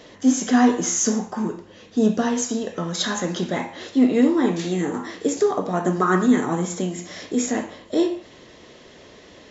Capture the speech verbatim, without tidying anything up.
This guy is so good. He buys me a Charles and Keith bag. You you know what I mean or not? It's not about the money and all these things. It's like, eh,